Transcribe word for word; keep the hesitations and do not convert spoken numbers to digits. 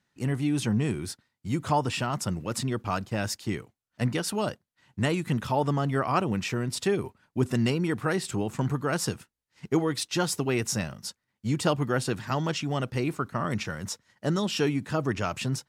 Interviews or news, you call the shots on what's in your podcast queue. And guess what? Now you can call them on your auto insurance too, with the Name Your Price tool from Progressive. It works just the way it sounds. You tell Progressive how much you want to pay for car insurance, and they'll show you coverage options